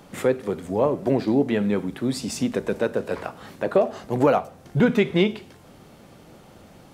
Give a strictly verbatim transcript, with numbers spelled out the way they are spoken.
Vous faites votre voix, bonjour, bienvenue à vous tous, ici, ta ta ta ta ta ta. D'accord? Donc voilà, deux techniques.